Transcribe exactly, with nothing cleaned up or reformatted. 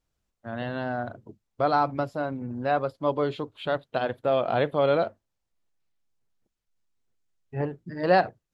يعني انا بلعب مثلا لعبه اسمها باي شوك، مش عارف انت عرفتها عارفها ولا لا. هي هي لا